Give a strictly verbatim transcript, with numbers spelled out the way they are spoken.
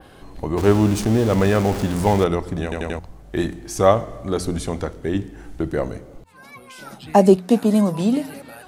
On veut révolutionner la manière dont ils vendent à leurs clients. Et ça, la solution TACPay le permet. Avec PayPay Mobile,